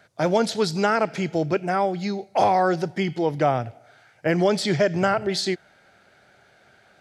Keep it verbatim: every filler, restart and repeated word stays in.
I once was not a people, but now you are the people of God. And once you had not received